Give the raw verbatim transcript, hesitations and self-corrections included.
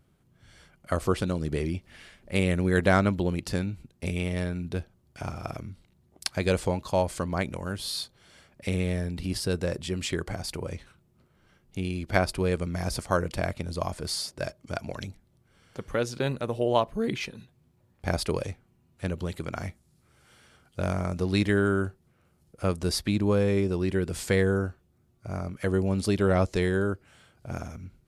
our first and only baby. And we were down in Bloomington, and um, I got a phone call from Mike Norris, and he said that Jim Scheer passed away. He passed away of a massive heart attack in his office that, that morning. The president of the whole operation. Passed away in a blink of an eye. Uh, the leader of the Speedway, the leader of the fair, um, everyone's leader out there, um,